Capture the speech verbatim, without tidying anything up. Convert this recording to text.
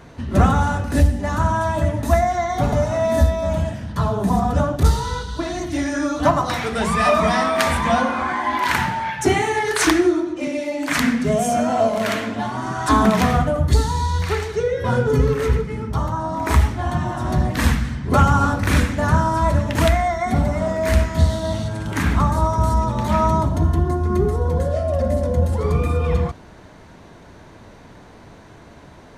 Rock the night away. I wanna rock with you. Come along with us, Zach Brand. Let's go. Dance you in today. I wanna rock with you all night. Rock the night away. Oh.